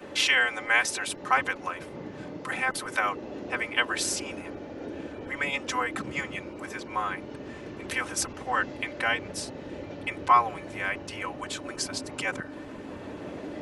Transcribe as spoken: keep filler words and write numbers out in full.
share in the Master's private life, perhaps without having ever seen him. We may enjoy communion with his mind and feel his support and guidance in following the ideal which links us together.